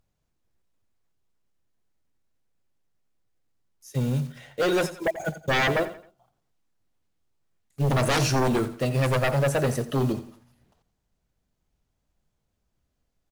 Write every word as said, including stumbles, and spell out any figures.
Sim. Eles assim, bala, mas é julho, tem que reservar com antecedência, tudo.